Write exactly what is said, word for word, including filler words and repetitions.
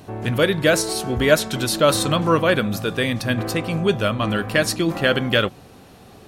Invited guests will be asked to discuss a number of items that they intend taking with them on their Catskill Cabin getaway.